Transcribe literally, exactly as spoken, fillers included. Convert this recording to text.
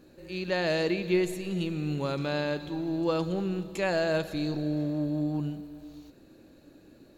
إلى رجسهم وماتوا وهم كافرون.